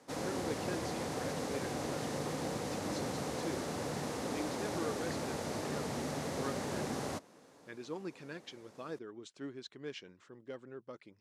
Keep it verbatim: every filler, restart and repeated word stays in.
Where were the kids he graduated in West Point in nineteen sixty-two? He was never a resident of Fairview or of Denver, and his only connection with either was through his commission from Governor Buckingham.